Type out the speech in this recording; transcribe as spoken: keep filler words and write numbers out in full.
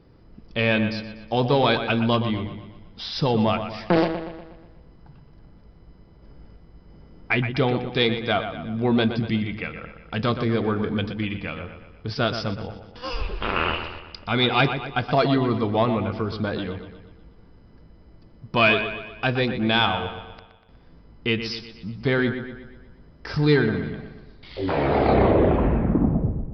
And although I, I love you so much, I don't think that we're meant to be together. I don't think that we're meant to be together. It's that simple. I mean, I, I thought you were the one when I first met you. But I think now, it's very clear to me